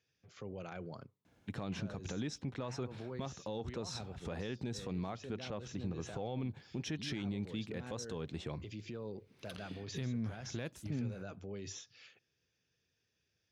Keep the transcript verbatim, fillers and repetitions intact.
Die amerikanischen Kapitalistenklasse macht auch das Verhältnis von marktwirtschaftlichen Reformen und Tschetschenienkrieg etwas deutlicher. Im letzten